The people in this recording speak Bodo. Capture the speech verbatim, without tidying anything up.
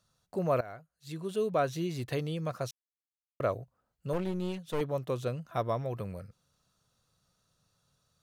कुमारआ जिगुजौ बाजि जिथाइनि माखासे सावथुनफोराव नलिनी जयवंतजों हाबा मावदोंमोन।